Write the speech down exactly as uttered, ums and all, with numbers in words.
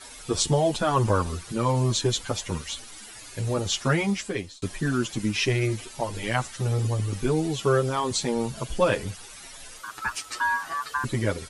The small-town barber knows his customers, and when a strange face appears to be shaved on the afternoon when the Bills are announcing a play together.